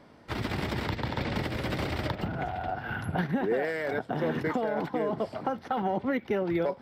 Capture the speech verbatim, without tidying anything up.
Yeah, that's what's up, big time. Oh, that's a overkill, yo.